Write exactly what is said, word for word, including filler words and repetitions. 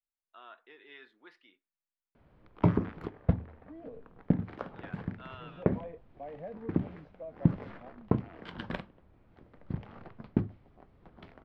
Uh, it is whiskey. Really? Yeah. Uh, my, my head was really stuck on the